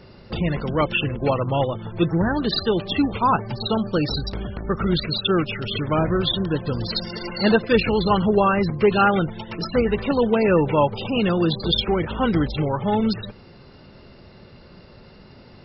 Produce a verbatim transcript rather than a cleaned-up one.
Volcanic eruption in Guatemala. The ground is still too hot in some places for crews to search for survivors and victims. And officials on Hawaii's Big Island say the Kilauea volcano has destroyed hundreds more homes